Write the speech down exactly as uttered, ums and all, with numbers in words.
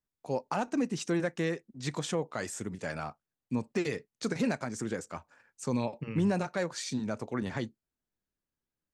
こう、改めて一人だけ自己紹介するみたいなのって、ちょっと変な感じするじゃないですか。その、うん、みんな仲良しなところに入っ